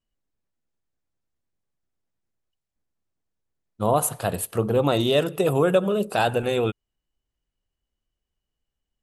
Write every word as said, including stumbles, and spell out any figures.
Nossa, cara, esse programa aí era o terror da molecada, né? Eu